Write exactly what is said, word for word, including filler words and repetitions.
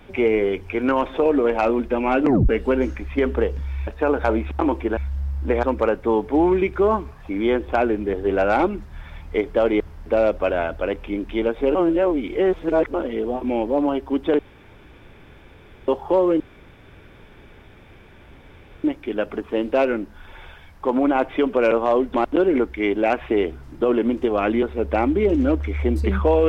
que, que no solo es adulto mayor. Recuerden que siempre ya les avisamos que las son para todo público, si bien salen desde la D A M, está orientada para, para quien quiera hacerlo, y es, eh, vamos, vamos a escuchar a los jóvenes que la presentaron como una acción para los adultos mayores, lo que la hace doblemente valiosa también, ¿no? Que gente sí. joven